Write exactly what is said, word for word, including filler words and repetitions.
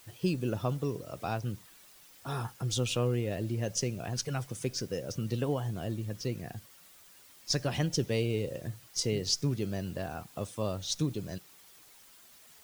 helt vildt humble, og bare sådan, ah, I'm so sorry, og alle de her ting, og han skal nok få fikset det, og sådan, det lover han, og alle de her ting, og så går han tilbage øh, til studiemanden der, og får studiemanden